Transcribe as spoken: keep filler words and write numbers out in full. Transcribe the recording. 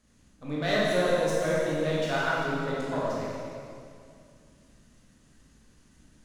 And we may observe this both in nature and in politics.